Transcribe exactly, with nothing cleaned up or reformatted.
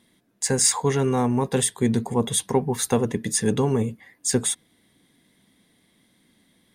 Це схоже на аматорську і дикувату спробу вставити підсвідомий, сексуальний